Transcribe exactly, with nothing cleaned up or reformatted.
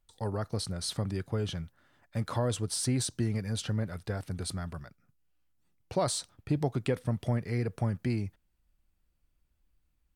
or recklessness from the equation, and cars would cease being an instrument of death and dismemberment. Plus, people could get from point A to point B